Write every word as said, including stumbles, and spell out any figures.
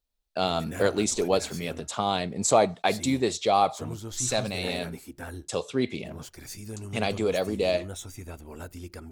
Um, or at least it was for me at the time. And so I I do this job from seven a.m. till three p.m. and I do it every day.